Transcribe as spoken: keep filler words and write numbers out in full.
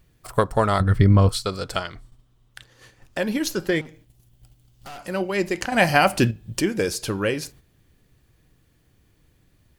for pornography most of the time. And here's the thing. Uh, in a way, they kind of have to do this to raise